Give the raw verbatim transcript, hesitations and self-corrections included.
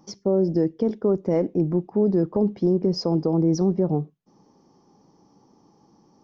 dispose de quelques hôtels et beaucoup de campings sont dans les environs.